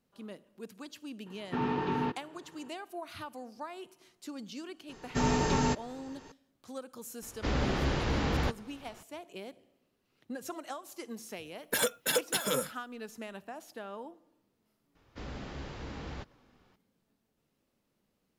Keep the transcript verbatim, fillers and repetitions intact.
document with which we begin, and which we therefore have a right to adjudicate the health of our own political system because we have said it. Someone else didn't say it. It's not the Communist Manifesto.